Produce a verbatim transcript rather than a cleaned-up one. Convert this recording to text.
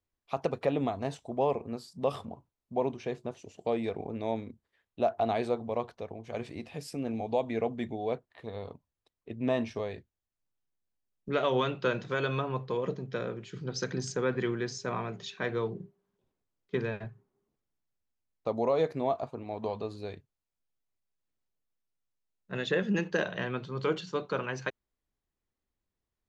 حتى بتكلم مع ناس كبار، ناس ضخمة، برضه شايف نفسه صغير، وان هو م- لا انا عايز اكبر اكتر ومش عارف ايه. تحس ان الموضوع بيربي جواك آه، ادمان شوية. لا هو انت انت فعلا مهما اتطورت انت بتشوف نفسك لسه بدري ولسه ما عملتش حاجة وكده يعني. طب ورأيك نوقف الموضوع ده ازاي؟ انا شايف ان انت يعني ما ت- ما تقعدش تفكر انا عايز حاجة